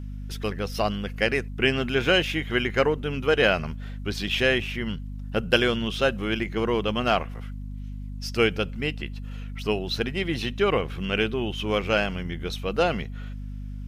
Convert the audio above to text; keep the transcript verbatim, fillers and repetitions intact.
несколько санных карет, принадлежащих великородным дворянам, посещающим отдаленную усадьбу великого рода монархов. Стоит отметить, что среди визитеров, наряду с уважаемыми господами,